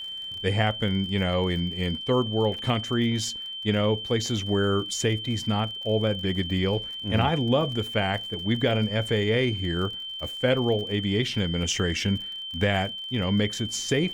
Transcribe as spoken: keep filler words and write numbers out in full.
They happen, you know, in, in third world countries, you know, places where safety's not all that big a deal. Mm-hmm. And I love the fact that we've got an F A A here, a Federal Aviation Administration, that, you know, makes it safe